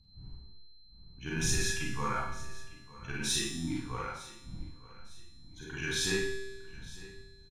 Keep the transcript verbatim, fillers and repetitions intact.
Je ne sais ce qu'il fera, je ne sais où il fera. Ce que je sais,